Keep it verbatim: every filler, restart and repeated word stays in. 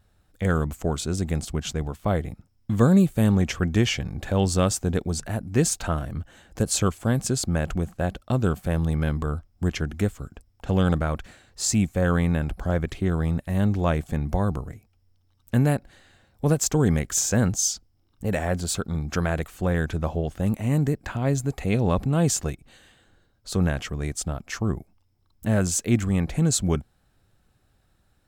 Arab forces against which they were fighting. Verney family tradition tells us that it was at this time that Sir Francis met with that other family member, Richard Gifford, to learn about seafaring and privateering and life in Barbary. And that, well, that story makes sense. It adds a certain dramatic flair to the whole thing, and it ties the tale up nicely. So naturally, it's not true. As Adrian Tennis would